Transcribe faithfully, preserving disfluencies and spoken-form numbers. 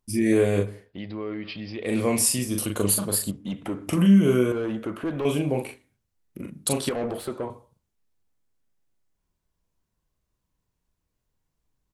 utiliser, euh, il doit utiliser N vingt-six, des trucs comme ça, parce qu'il il peut plus, euh, il peut plus être dans une banque tant qu'il rembourse pas.